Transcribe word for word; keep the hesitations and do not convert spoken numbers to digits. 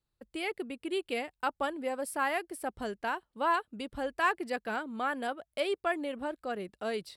प्रत्येक बिक्रीकेँ अपन व्यवसायक सफलता वा विफलताक जकाँ मानब एहि पर निर्भर करैत अछि।